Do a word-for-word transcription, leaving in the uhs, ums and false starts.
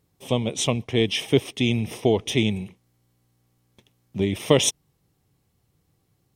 them. It's on page fifteen fourteen. The first